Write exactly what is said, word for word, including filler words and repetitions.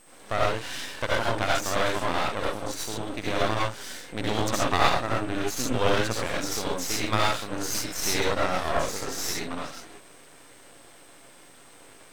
bei da kommen ganz neue Formate auf uns zu, die wir auch noch mit unseren Partnern lösen wollen, sofern es so Sinn macht und es sieht sehr danach aus, dass es Sinn macht.